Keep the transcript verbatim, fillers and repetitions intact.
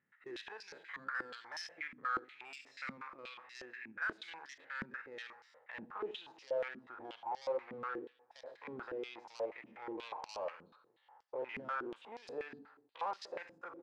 His business partner, Matthew Burke, needs some of his investment returned to him and pushes Jerry to his more lurid exposés like a game of cards. When Jerry refuses, Buck sets the